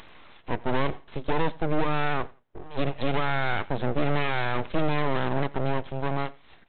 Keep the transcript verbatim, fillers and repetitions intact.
el poder siquiera este día ir, ir a consentirme a un cine o a una comida chingona,